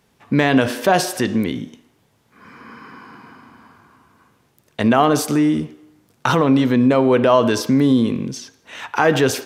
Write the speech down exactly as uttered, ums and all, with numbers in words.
manifested me. And honestly, I don't even know what all this means. I just